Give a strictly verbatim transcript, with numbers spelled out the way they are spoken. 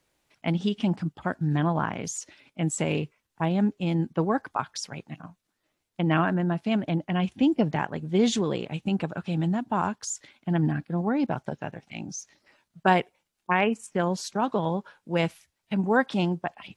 And he can compartmentalize and say, I am in the work box right now. And now I'm in my family. And, and I think of that like visually. I think of, okay, I'm in that box and I'm not going to worry about those other things. But I still struggle with, I'm working, but I,